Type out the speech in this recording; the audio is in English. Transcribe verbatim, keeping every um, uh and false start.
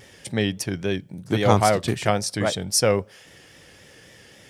made to the, the, the Ohio Constitution. Constitution. Right. So